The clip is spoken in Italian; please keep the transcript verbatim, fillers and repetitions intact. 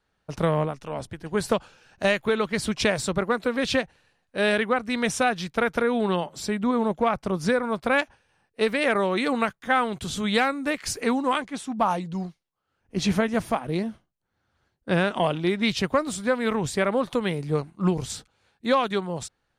L'altro, l'altro ospite. Questo è quello che è successo. Per quanto invece eh, riguarda i messaggi, tre tre uno sei due uno quattro zero uno tre, è vero, io ho un account su Yandex e uno anche su Baidu. E ci fai gli affari? Eh, Olli dice: quando studiavo in Russia era molto meglio l'U R S S. Io odio Mosca.